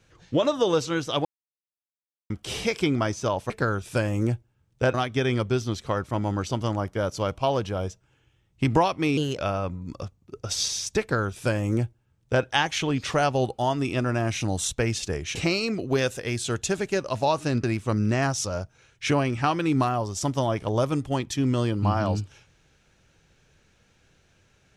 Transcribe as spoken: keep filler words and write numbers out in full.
One of the listeners, I I'm kicking myself thing that I'm not getting a business card from him or something like that, so I apologize. He brought me um, a, a sticker thing that actually traveled on the International Space Station. Came with a certificate of authenticity from NASA showing how many miles. It's something like eleven point two million miles. Mm-hmm.